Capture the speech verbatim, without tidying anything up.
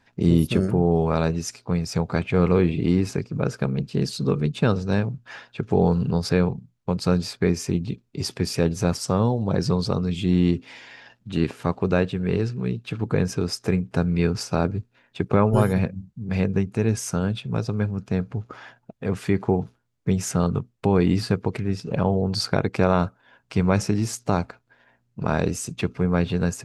E, Uhum. tipo, ela disse que conheceu um cardiologista que basicamente estudou vinte anos, né? Tipo, não sei quantos anos de especi- de especialização, mais uns anos de, de faculdade mesmo, e, tipo, ganha seus trinta mil, sabe? Tipo, é uma re- Uhum. renda interessante, mas ao mesmo tempo eu fico pensando, pô, isso é porque ele é um dos caras que ela que mais se destaca. Mas, tipo, imagina